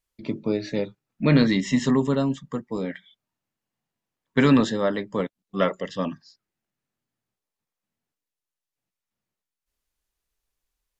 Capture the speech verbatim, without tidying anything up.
¿Qué puede ser? Bueno, sí, si solo fuera un superpoder, pero no se vale poder controlar personas.